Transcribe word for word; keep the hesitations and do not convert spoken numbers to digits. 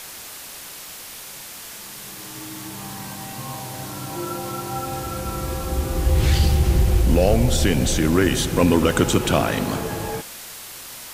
Long since erased from the records of time,